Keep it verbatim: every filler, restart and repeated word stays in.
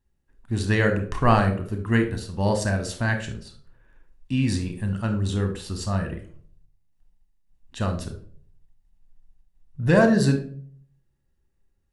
because they are deprived of the greatness of all satisfactions, easy and unreserved society. Johnson. That is an